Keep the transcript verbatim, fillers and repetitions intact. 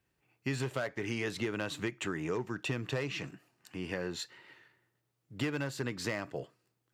is the fact that He has given us victory over temptation. He has given us an example